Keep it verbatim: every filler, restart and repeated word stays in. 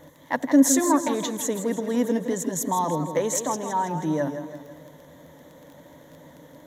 At the Consumer Agency, we believe in a business model based on the idea